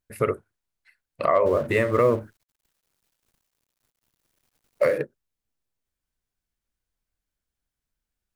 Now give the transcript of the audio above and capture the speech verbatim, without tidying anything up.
Pero, ah, va bien, bro. A ver,